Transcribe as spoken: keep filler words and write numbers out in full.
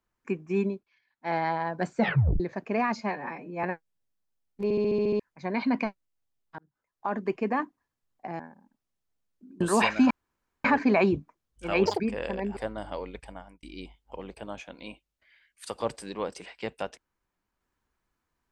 تدّيني آآ بس اللي فاكراه عشان يعني عشان إحنا كان أرض كده آآ بُصّي بنروح أنا فيها في العيد، العيد هاقول لِك كبير كمان ج أنا هاقول لِك أنا عندي إيه، هاقول لِك أنا عشان إيه، افتكرت دلوقتي الحكاية بتاعة